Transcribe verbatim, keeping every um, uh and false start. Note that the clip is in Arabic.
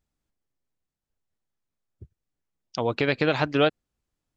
هو كده كده لحد دلوقتي.